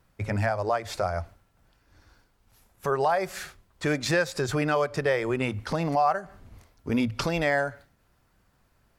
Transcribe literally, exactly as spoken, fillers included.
can have a lifestyle. For life to exist as we know it today, we need clean water, we need clean air,